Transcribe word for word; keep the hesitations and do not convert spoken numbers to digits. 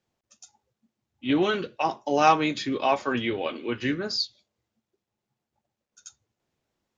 You wouldn't allow me to offer you one, would you, miss?